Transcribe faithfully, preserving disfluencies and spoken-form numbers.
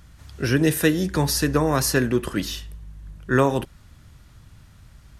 Je n'ai failli qu'en cédant à celle d'autrui. L'ordre